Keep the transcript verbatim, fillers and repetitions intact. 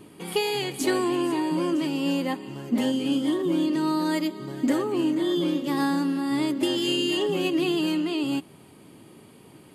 मेरा दीन और दुनिया